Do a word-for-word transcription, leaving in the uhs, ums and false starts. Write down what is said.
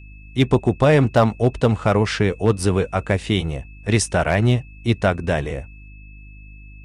И покупаем там оптом хорошие отзывы о кофейне, ресторане и так далее.